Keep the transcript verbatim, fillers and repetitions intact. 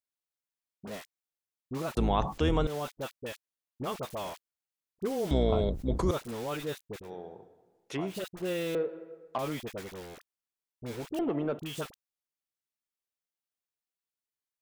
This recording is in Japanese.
ね、くがつもあっという間に終わっちゃって、なんかさ、今日も、はい、もうくがつの終わりですけど、T シャツで歩いてたけど、もうほとんどみんな T シャツ